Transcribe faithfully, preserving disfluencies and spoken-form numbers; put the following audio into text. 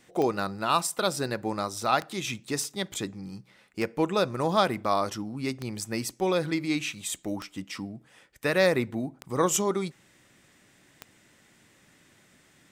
Oko na nástraze nebo na zátěži těsně před ní je podle mnoha rybářů jedním z nejspolehlivějších spouštěčů, které rybu v rozhodující